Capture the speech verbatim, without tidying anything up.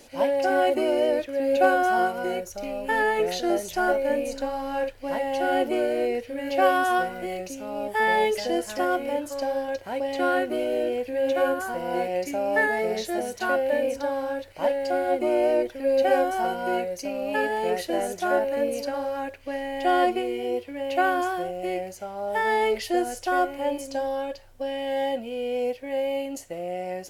Like driving through traffic, anxious stop and start. Like driving through traffic, anxious stop and start. Like driving through traffic, anxious stop and start. Like driving through traffic, anxious stop and start. When driving through traffic, anxious stop and start. When it rains, there's